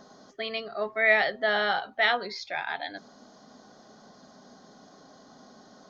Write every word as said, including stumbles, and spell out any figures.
leaning over the balustrade and